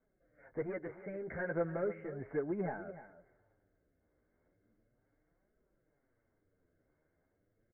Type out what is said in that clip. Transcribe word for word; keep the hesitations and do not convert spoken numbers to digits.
that he had the same kind of emotions that we have.